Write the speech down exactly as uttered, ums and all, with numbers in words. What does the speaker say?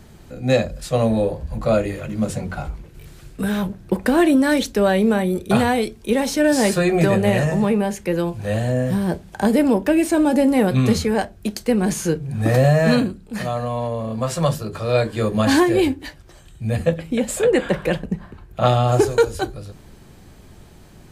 ね、その後お変わりありませんか？まあ、お変わりない人は今 い, い, ないいらっしゃらないと ね, ね思いますけど、ね、ああでもおかげさまでね私は生きてます、うん、ね、うん、あのますます輝きを増して、はいね、休んでたからね。ああそうかそうかそうか